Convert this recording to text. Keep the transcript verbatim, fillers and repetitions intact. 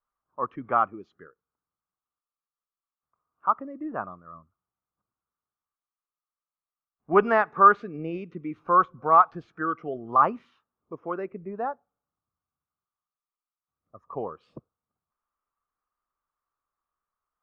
or to God who is Spirit. How can they do that on their own? Wouldn't that person need to be first brought to spiritual life before they could do that? Of course.